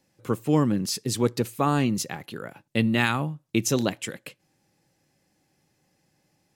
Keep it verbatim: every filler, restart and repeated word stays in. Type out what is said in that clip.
Performance is what defines Acura, and now it's electric.